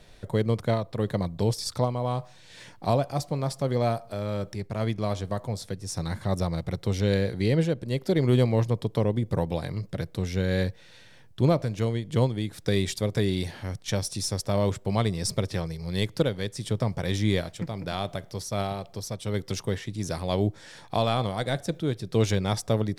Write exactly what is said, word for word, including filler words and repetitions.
Ako jednotka, trojka ma dosť sklamala, ale aspoň nastavila uh, tie pravidlá, že v akom svete sa nachádzame, pretože viem, že niektorým ľuďom možno toto robí problém, pretože tu na ten John, John Wick v tej štvrtej časti sa stáva už pomaly nesmrteľným. Niektoré veci, čo tam prežije a čo tam dá, tak to sa, to sa človek trošku aj šíti za hlavu. Ale áno, ak akceptujete to, že nastavili